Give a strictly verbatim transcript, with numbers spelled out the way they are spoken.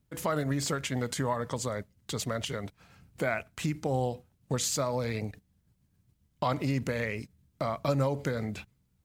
fun in researching the two articles I just mentioned that people were selling on eBay uh, unopened